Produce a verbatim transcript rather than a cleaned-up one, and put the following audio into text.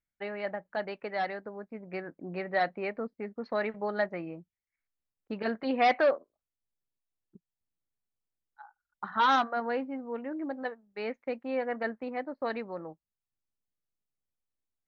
रहे हो या धक्का दे के जा रहे हो तो वो चीज गिर गिर जाती है, तो उस चीज को सॉरी बोलना चाहिए कि गलती है तो। हाँ, मैं वही चीज बोल रही हूँ कि मतलब बेस्ट है कि अगर गलती है तो सॉरी बोलो।